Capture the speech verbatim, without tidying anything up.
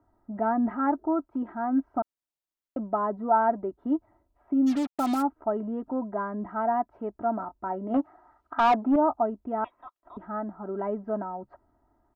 गान्धारको चिहान बाजुआरदेखि सिन्धुसम्म फैलिएको गान्धारा क्षेत्रमा पाइने आद्य ऐतिहासिक चिहानहरूलाई जनाउँछ।